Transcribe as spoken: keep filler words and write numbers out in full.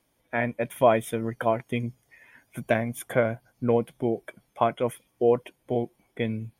An advisor regarding the Danske Notebog, part of Ordbogen.